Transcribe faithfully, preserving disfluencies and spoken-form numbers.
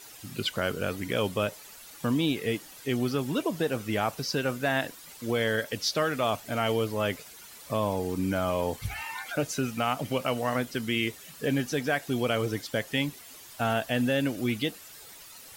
describe it as we go. But for me, it, it was a little bit of the opposite of that, where it started off and I was like, oh no, this is not what I want it to be. And it's exactly what I was expecting. Uh, and then we get